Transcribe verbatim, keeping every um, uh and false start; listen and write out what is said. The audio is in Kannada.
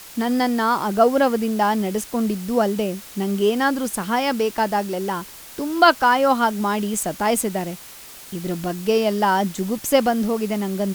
ನನ್ನನ್ನ ಅಗೌರವದಿಂದ ನಡೆಸ್ಕೊಂಡಿದ್ದೂ ಅಲ್ದೇ ನಂಗೇನಾದ್ರೂ ಸಹಾಯ ಬೇಕಾದಾಗ್ಲೆಲ್ಲ ತುಂಬಾ ಕಾಯೋ ಹಾಗ್ ಮಾಡಿ ಸತಾಯ್ಸಿದಾರೆ. ಇದ್ರ ಬಗ್ಗೆಯೆಲ್ಲ ಜುಗುಪ್ಸೆ ಬಂದ್ಹೋಗಿದೆ ನಂಗಂತೂ.